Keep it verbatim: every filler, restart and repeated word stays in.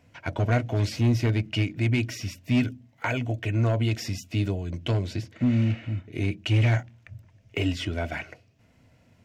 a cobrar conciencia de que debe existir algo que no había existido entonces, uh-huh. eh, que era el ciudadano.